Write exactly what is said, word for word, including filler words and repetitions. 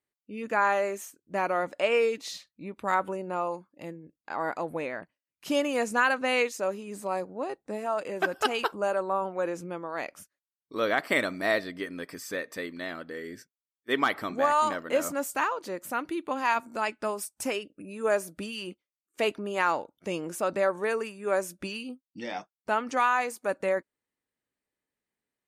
you guys that are of age, you probably know and are aware. Kenny is not of age, so he's like, what the hell is a tape, let alone what is Memorex? Look, I can't imagine getting the cassette tape nowadays. They might come back, well, you never know. It's nostalgic. Some people have like those tape U S B fake me out things. So they're really U S B yeah. thumb drives, but they're